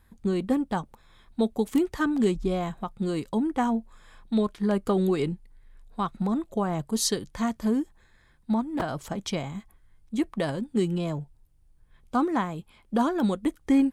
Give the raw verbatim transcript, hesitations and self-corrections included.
người đơn độc, một cuộc viếng thăm người già hoặc người ốm đau, một lời cầu nguyện, hoặc món quà của sự tha thứ, món nợ phải trả, giúp đỡ người nghèo. Tóm lại, đó là một đức tin